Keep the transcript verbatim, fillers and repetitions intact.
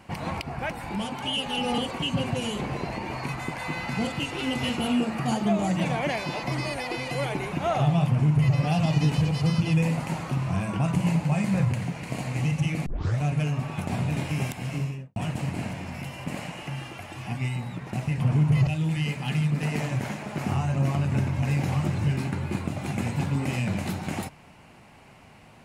மத்திய கல்லூரி வெற்றி பெற்று வெற்றி கிண்ணத்தை போட்டியிலே மத்திய வாய்ந்தர்கள் வெற்றியாளர்கள் அங்கே மத்திய கல்லூரி அணியினுடைய ஆதரவாளர்கள் பழைய மாணவர்கள்